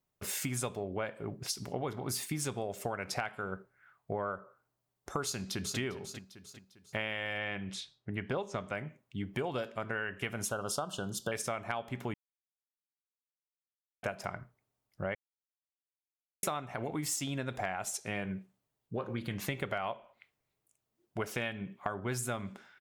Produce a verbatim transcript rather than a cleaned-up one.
feasible way, what was, what was feasible for an attacker or person to do. And when you build something, you build it under a given set of assumptions based on how people at that time, right? Based on what we've seen in the past and what we can think about within our wisdom